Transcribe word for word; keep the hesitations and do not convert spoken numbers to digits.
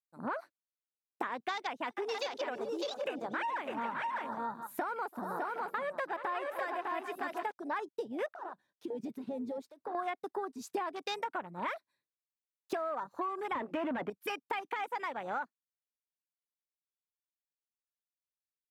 たかがひゃくにじゅっキロでにじゅっキロじゃないわよ。そもそもあんたが体育祭で恥かきたくないって言うから休日返上してこうやってコーチしてあげてんだからね。今日はホームラン出るまで絶対返さないわよ。